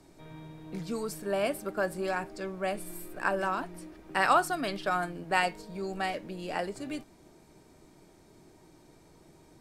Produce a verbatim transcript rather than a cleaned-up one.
useless because you have to rest a lot. I also mentioned that you might be a little bit